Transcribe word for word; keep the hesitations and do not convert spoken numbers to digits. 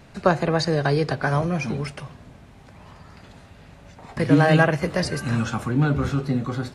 Se puede hacer base de galleta, cada uno a su gusto. Pero la de la receta es esta. En los aforismos del profesor tiene cosas